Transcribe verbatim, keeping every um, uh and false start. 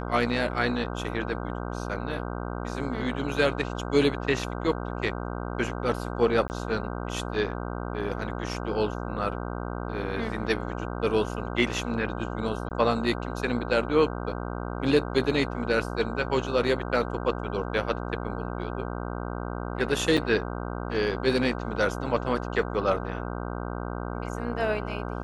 Aynı yer, aynı şehirde büyüdük biz seninle. Bizim Hı. büyüdüğümüz yerde hiç böyle bir teşvik yoktu ki. Çocuklar spor yapsın, işte e, hani güçlü olsunlar, e, Hı. zinde bir vücutları olsun, gelişimleri düzgün olsun falan diye kimsenin bir derdi yoktu. Millet beden eğitimi derslerinde hocalar ya bir tane top atıyordu ortaya, hadi tepin bunu diyordu. Ya da şeydi, e, beden eğitimi dersinde matematik yapıyorlardı yani. Bizim de öyleydi.